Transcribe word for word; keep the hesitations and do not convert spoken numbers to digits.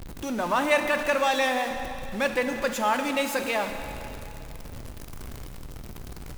ਤੂੰ ਨਵਾਂ hair cut ਕਰਵਾ ਲਿਆ ਹੈ? ਮੈਂ ਤੈਨੂੰ ਪਛਾਣ ਵੀ ਨਹੀਂ ਸਕਿਆ।